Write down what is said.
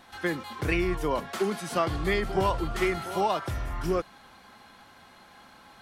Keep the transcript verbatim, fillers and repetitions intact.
bin Redor und sie sagen, nee, boah, und gehen fort.